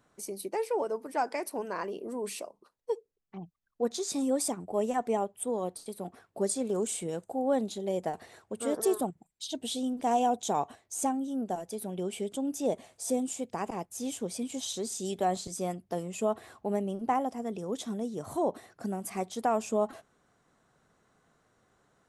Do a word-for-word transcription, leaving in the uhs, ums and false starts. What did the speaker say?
兴趣，但是我都不知道该从哪里入手。哎，我之前有想过要不要做这种国际留学顾问之类的，我觉嗯嗯。得这种是不是应该要找相应的这种留学中介，先去打打基础，先去实习一段时间，等于说我们明白了它的流程了以后，可能才知道说